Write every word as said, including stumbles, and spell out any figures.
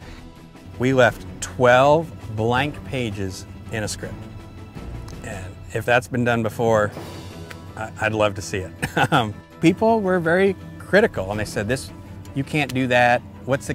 We left twelve blank pages in a script. And if that's been done before, I'd love to see it. um, people were very critical and they said, "This, you can't do that. What's the